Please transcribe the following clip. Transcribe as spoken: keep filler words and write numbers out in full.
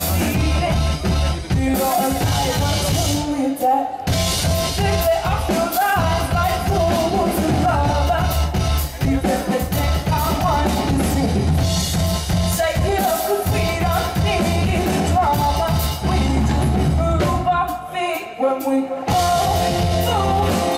When we